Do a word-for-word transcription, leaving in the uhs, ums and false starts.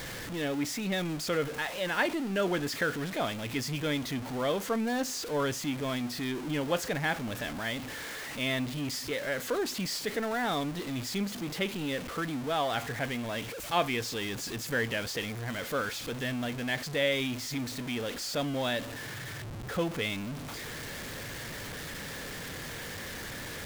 you know, we see him sort of, and I didn't know where this character was going. Like, is he going to grow from this, or is he going to, you know, what's going to happen with him, right? And he's, at first, he's sticking around, and he seems to be taking it pretty well after having, like, obviously, it's it's very devastating for him at first, but then, like, the next day, he seems to be, like, somewhat coping.